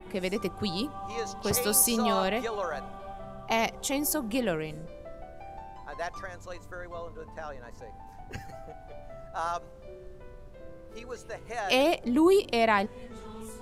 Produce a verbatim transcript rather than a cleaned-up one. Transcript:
che vedete qui, questo signore, è Chainsaw Gillerin. Uh, that translates very well into Italian, I say. um, he was the head. E lui era il